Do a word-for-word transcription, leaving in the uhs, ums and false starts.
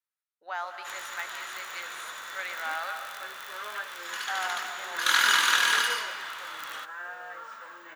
Well, because my music is pretty loud. Um,